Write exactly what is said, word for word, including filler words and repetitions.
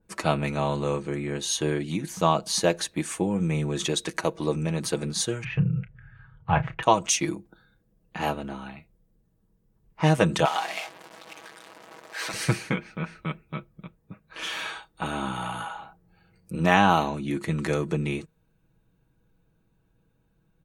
coming all over you, sir. You thought sex before me was just a couple of minutes of insertion. I've taught you, haven't I? Haven't I? Ah, now you can go beneath